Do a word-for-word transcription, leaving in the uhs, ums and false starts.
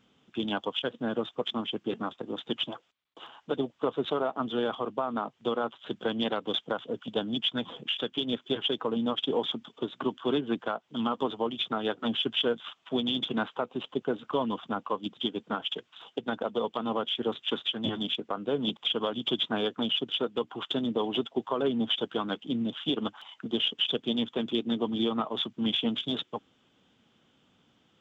Szczepienia powszechne rozpoczną się piętnastego stycznia. Według profesora Andrzeja Horbana, doradcy premiera do spraw epidemicznych, szczepienie w pierwszej kolejności osób z grup ryzyka ma pozwolić na jak najszybsze wpłynięcie na statystykę zgonów na COVID dziewiętnaście. Jednak aby opanować rozprzestrzenianie się pandemii, trzeba liczyć na jak najszybsze dopuszczenie do użytku kolejnych szczepionek innych firm, gdyż szczepienie w tempie jednego miliona osób miesięcznie spowoduje